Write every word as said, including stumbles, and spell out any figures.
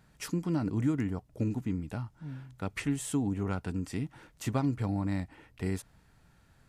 충분한 의료인력 공급입니다. 음. 그러니까 필수 의료라든지 지방병원에 대해서